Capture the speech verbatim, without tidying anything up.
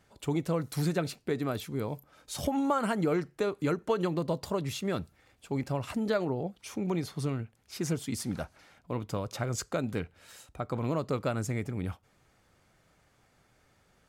종이타월 두세 장씩 빼지 마시고요. 손만 한 열 대, 열 번 정도 더 털어주시면 종이타월 한 장으로 충분히 손을 씻을 수 있습니다. 오늘부터 작은 습관들 바꿔보는 건 어떨까 하는 생각이 드는군요.